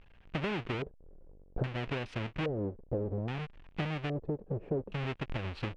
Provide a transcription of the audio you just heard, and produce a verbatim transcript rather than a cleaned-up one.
Very good. And I guess I blow, old man, unvented and shaking with the palsy.